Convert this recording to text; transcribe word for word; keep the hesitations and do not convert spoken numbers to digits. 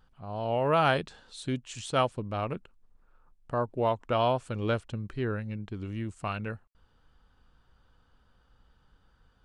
All right, suit yourself about it. Park walked off and left him peering into the viewfinder.